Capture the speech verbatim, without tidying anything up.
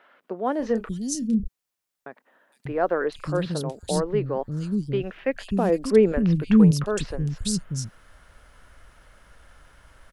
The one is in the other is personal or legal, being fixed by agreements between persons.